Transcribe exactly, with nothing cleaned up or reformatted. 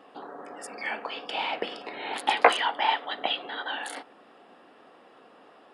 It's your girl Queen Gabby, and we are back with another